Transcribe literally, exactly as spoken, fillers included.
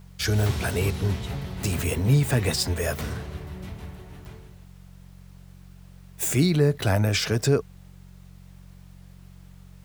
schönen Planeten, die wir nie vergessen werden. Viele kleine Schritte